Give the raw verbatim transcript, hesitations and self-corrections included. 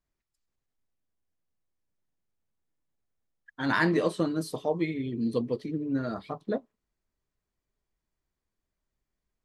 انا عندي اصلا ناس صحابي مظبطين حفله.